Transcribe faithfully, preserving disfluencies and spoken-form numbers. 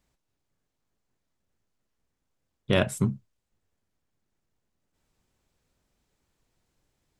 Gelsin.